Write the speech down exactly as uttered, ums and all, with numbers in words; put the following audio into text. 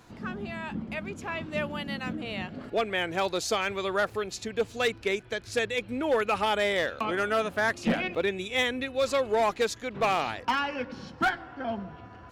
Come here every time they're winning, I'm here. One man held a sign with a reference to Deflategate that said, ignore the hot air. We don't know the facts yet. But in the end, it was a raucous goodbye. I expect them